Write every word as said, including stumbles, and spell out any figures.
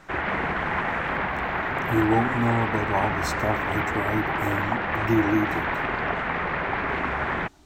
You won't know about all the stuff I tried and deleted.